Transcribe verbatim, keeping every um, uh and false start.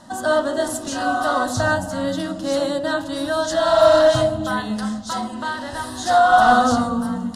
Over the speed, go as fast as you can after your day.